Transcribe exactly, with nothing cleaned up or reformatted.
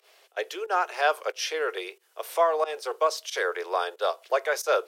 I do not have a charity, a Far Lands or Bust charity lined up. Like I said,